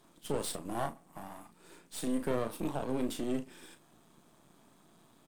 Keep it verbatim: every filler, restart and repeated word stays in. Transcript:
做什么啊，是一个很好的问题。